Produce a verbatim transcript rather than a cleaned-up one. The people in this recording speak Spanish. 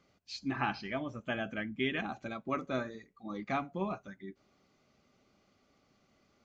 Nada, llegamos hasta la tranquera, hasta la puerta de, como del campo, hasta que